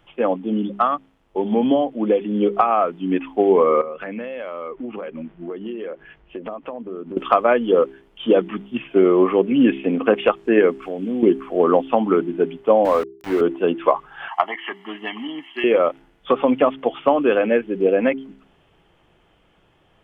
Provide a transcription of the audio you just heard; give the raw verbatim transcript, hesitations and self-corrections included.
c'est en deux mille un, au moment où la ligne A du métro euh, rennais euh, ouvrait. Donc vous voyez, euh, c'est vingt ans de, de travail euh, qui aboutissent euh, aujourd'hui, et c'est une vraie fierté euh, pour nous et pour l'ensemble des habitants euh, du euh, territoire. Avec cette deuxième ligne, c'est euh, soixante-quinze pour cent des Rennaises et des Rennais qui